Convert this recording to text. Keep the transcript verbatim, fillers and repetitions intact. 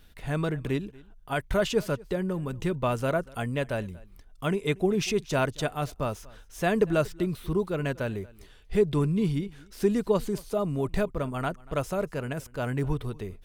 Hammer drill अठराशे सत्त्याण्णऊ मध्ये बाजारात आणण्यात आली आणि एकोणीसशे चारच्या आसपास सँडब्लास्टिंग सुरू करण्यात आले, हे दोन्हीही सिलिकॉसिसचा मोठ्या प्रमाणात प्रसार करण्यास कारणीभूत होते.